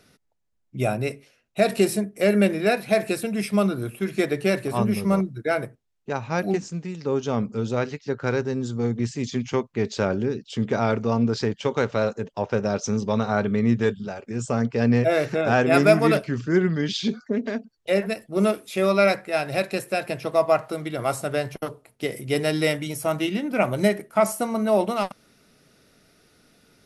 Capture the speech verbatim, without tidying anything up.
Yani herkesin Ermeniler herkesin düşmanıdır. Türkiye'deki herkesin Anladım. düşmanıdır. Yani Ya bu herkesin değil de hocam, özellikle Karadeniz bölgesi için çok geçerli. Çünkü Erdoğan da şey, çok affe- affedersiniz bana Ermeni dediler diye, sanki hani evet, evet. Yani ben Ermeni bir bunu küfürmüş. Erme- bunu şey olarak, yani herkes derken çok abarttığımı biliyorum. Aslında ben çok ge- genelleyen bir insan değilimdir ama ne kastımın ne olduğunu